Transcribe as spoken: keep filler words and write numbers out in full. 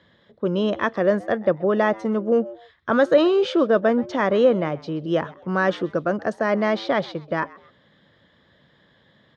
uku ne aka rantsar da Bola Tinubu a matsayin shugaban tarayyar Najeriya kuma shugaban ƙasa na sha shida.